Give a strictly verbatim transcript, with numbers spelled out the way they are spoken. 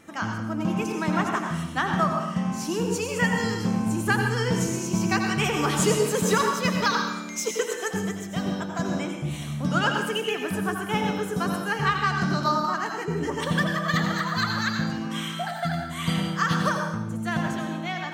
そこで見てしまいました。なんと新人自殺資格で魔術助手が手術中だったのです。驚きすぎてブスバスガイのブスバスガイハートとどうかなって実は私も似たような